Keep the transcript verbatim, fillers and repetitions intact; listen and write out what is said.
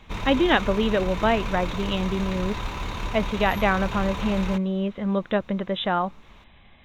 "I do not believe it will bite," Raggedy Andy mused, as he got down upon his hands and knees and looked up into the shell.